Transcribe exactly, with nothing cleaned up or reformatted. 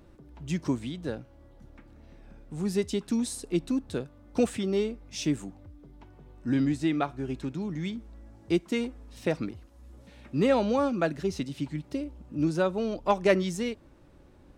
du Covid, vous étiez tous et toutes confinés chez vous. Le musée Marguerite-Audoux, lui, était fermé. Néanmoins, malgré ces difficultés, nous avons organisé